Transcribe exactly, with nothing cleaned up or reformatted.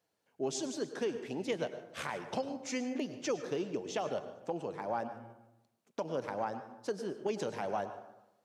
我是不是可以凭借着海空军力就可以有效的封锁台湾、恫吓台湾，甚至威慑台湾？